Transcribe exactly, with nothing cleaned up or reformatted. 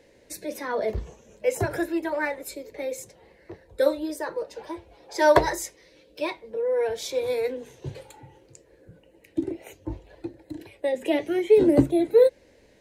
Spit out in. It's not because we don't like the toothpaste. Don't use that much, okay? So let's get brushing. Let's get brushing, let's get brushing.